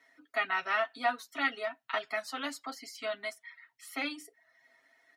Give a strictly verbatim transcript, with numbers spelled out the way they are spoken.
Canadá y Australia alcanzó las posiciones seis